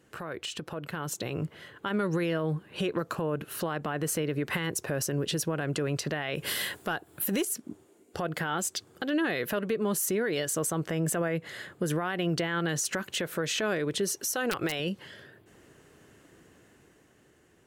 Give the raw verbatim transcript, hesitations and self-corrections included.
approach to podcasting. I'm a real hit record, fly by the seat of your pants person, which is what I'm doing today. But for this podcast, I don't know, it felt a bit more serious or something. So I was writing down a structure for a show, which is so not me.